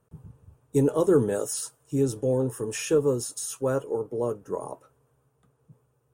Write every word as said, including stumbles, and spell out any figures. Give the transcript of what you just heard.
In other myths, he is born from Shiva's sweat or blood drop.